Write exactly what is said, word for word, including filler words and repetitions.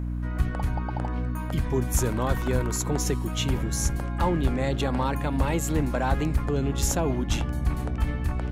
E por dezenove anos consecutivos, a Unimed é a marca mais lembrada em plano de saúde.